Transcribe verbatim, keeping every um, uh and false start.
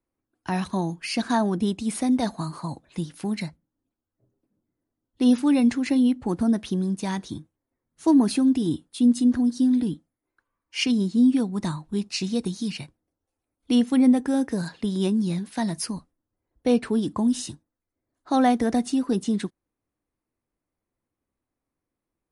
而后是汉武帝第三代皇后李夫人。李夫人出生于普通的平民家庭，父母兄弟均精通音律，是以音乐舞蹈为职业的艺人。李夫人的哥哥李延年犯了错，被处以宫刑，后来得到机会进入